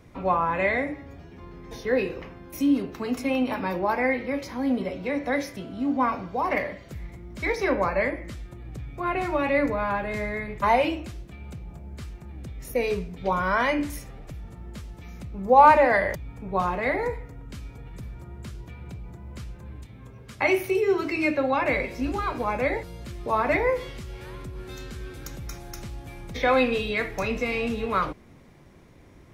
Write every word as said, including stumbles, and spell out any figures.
Water. I hear you. See you pointing at my water. You're telling me that you're thirsty. You want water. Here's your water. Water, water, water. I say want water. Water? I see you looking at the water. Do you want water? Water? Showing me, you're pointing, you want